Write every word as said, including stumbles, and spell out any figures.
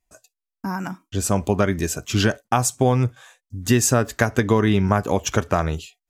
Áno. Že sa vám podarí desať. Čiže aspoň desať kategórií mať odškrtaných.